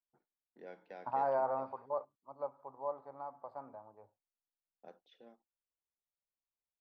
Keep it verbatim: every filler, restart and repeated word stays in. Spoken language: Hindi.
या क्या हाँ कहते यार, हमें थे? फुटबॉल मतलब फुटबॉल खेलना पसंद है मुझे। अच्छा।